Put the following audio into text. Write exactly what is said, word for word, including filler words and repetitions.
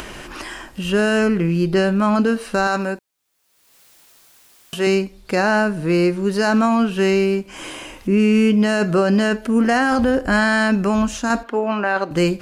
Je lui demande femme, qu'avez-vous à manger? Une bonne poularde, un bon chapon lardé.